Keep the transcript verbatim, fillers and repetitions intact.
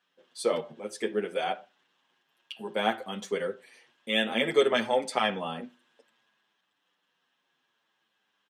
So let's get rid of that. We're back on Twitter. And I'm going to go to my home timeline.